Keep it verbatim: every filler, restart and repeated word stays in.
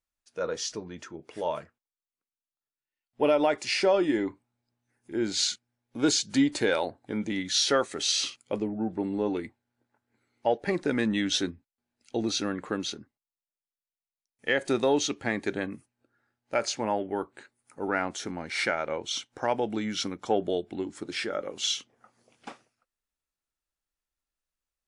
that I still need to apply. What I'd like to show you is this detail in the surface of the rubrum lily. I'll paint them in using alizarin crimson. After those are painted in, that's when I'll work around to my shadows, probably using a cobalt blue for the shadows.